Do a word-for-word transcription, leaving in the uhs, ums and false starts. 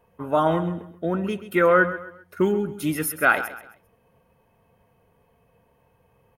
wound only cured through Jesus Christ.